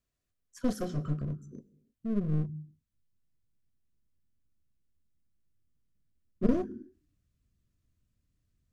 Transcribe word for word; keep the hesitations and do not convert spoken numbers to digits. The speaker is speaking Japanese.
そうそうそう、確率。うん。うん